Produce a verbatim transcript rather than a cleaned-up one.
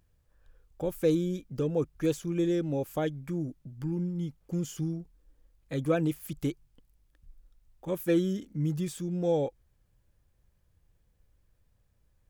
Kɔfɛi dɔɔ mɔ kuɛ su lele mɔ fa dzu blu ni ku su ɛdzɔ anɛ fite. Kɔfɛi midi su mɔ